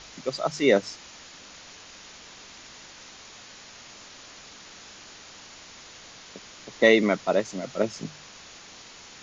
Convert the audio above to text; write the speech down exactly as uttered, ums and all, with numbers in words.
¿Qué cosas hacías? Ok, me parece, me parece.